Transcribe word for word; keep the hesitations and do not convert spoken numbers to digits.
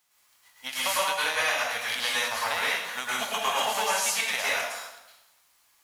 Il fonde de même que Guylaine Tremblay le groupe Romancier Théâtre.